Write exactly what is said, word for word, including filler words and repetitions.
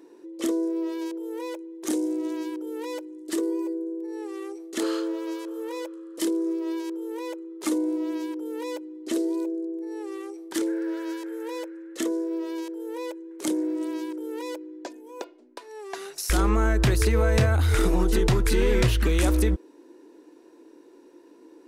Самая красивая ути-путишка, я в тебе.